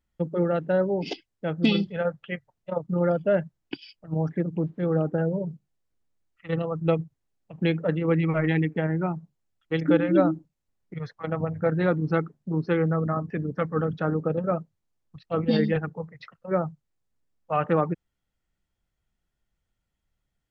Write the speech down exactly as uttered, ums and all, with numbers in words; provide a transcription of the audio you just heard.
ऊपर उड़ाता है वो, या फिर कोई हम्म। तेरा ट्रिप या उसमें उड़ाता है। और मोस्टली तो खुद पे उड़ाता है वो। फिर है ना मतलब अपने अजीब अजीब आइडिया लेके आएगा, फेल करेगा, फिर उसको है ना बंद कर देगा, दूसरा दूसरे है ना नाम से दूसरा प्रोडक्ट चालू करेगा, उसका भी हम्म। आइडिया सबको पिच करेगा, वहां से वापस